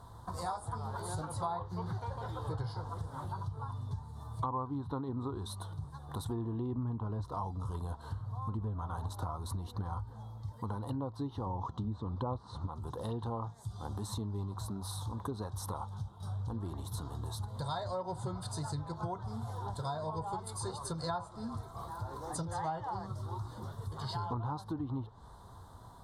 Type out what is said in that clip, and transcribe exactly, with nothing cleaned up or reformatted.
Zum ersten, zum zweiten, bitteschön. Aber wie es dann eben so ist. Das wilde Leben hinterlässt Augenringe und die will man eines Tages nicht mehr. Und dann ändert sich auch dies und das, man wird älter, ein bisschen wenigstens und gesetzter. Ein wenig zumindest. drei Euro fünfzig sind geboten, drei Euro fünfzig zum ersten, zum zweiten, bitteschön. Und hast du dich nicht